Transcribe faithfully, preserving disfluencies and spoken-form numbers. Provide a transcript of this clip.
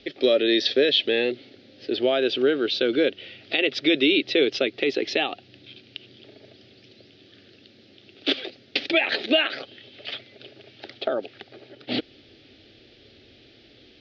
Lifeblood of these fish, man. This is why this river is so good. And it's good to eat, too. It's like, tastes like salad. Terrible.